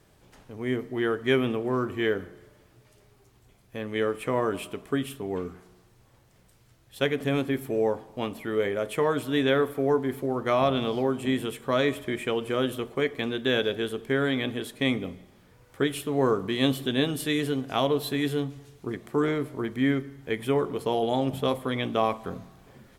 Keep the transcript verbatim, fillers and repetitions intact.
And we, we are given the word here, and we are charged to preach the word. Second Timothy four, one through eight. I charge thee therefore before God and the Lord Jesus Christ, who shall judge the quick and the dead at his appearing in his kingdom. Preach the word. Be instant in season, out of season. Reprove, rebuke, exhort with all longsuffering and doctrine.